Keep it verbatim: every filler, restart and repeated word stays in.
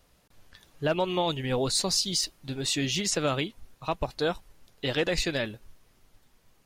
L'amendement numéro cent six de Monsieur Gilles Savary, rapporteur, est rédactionnel.